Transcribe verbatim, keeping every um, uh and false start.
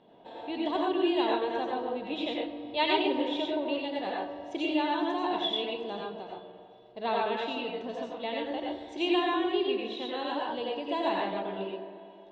युद्धापूर्वी रावणाचा भाऊ विभीषण याने धनुष्यकोडी नगरात श्रीरामाचा आश्रय घेतला होता. रावणाशी युद्ध संपल्यानंतर श्रीरामांनी विभीषणाला लंकेचा राजा बनवले.